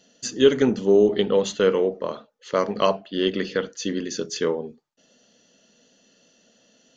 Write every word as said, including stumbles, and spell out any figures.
irgendwo in Osteuropa, fernab jeglicher Zivilisation.